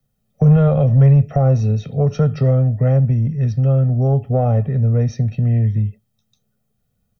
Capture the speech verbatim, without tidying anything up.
Winner of many prizes, Autodrome Granby is known worldwide in the racing community.